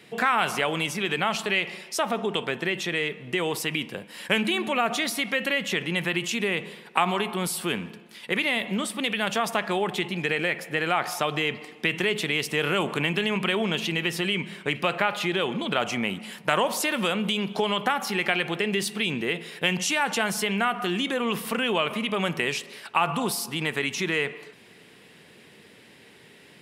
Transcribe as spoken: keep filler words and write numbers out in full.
ocazia unei zile de naștere s-a făcut o petrecere deosebită. În timpul acestei petreceri, din nefericire, a murit un sfânt. E bine, nu spune prin aceasta că orice timp de relax, de relax sau de petrecere este rău, când ne întâlnim împreună și ne veselim, îi păcat și rău. Nu, dragii mei, dar observăm din conotațiile care le putem desprinde în ceea ce a însemnat liberul frâu al firii pământești, adus din nefericire